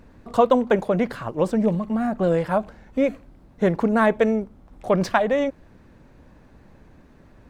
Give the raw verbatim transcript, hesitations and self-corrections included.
เขาต้องเป็นคนที่ขาดรสนิยมมากๆเลยครับนี่เห็นคุณนายเป็นคนใช้ได้